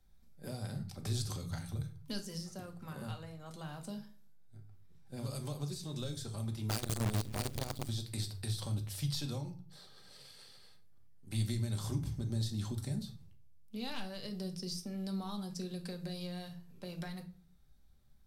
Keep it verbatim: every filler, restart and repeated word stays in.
Ja, hè? Dat is het toch ook eigenlijk? Dat is het ook, maar ja. alleen wat later. Ja. Ja, wat, wat is dan het leukste? Gewoon met die meiden gewoon een beetje bijpraten? Of is het, is, het, is het gewoon het fietsen dan? Weer, weer met een groep met mensen die je goed kent? Ja, dat is normaal natuurlijk. Ben je, ben je bijna